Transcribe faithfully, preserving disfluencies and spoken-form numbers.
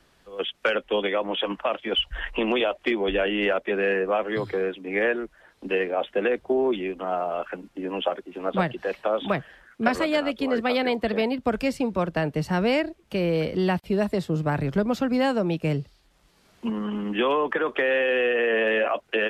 experto, digamos, en barrios y muy activo y ahí a pie de barrio, que es Miguel de Gaztelecu y, una, y, unos, y unas bueno, arquitectas. Bueno. Más allá de quienes vayan a intervenir, ¿por qué es importante saber que la ciudad es sus barrios? ¿Lo hemos olvidado, Miquel? Yo creo que eh,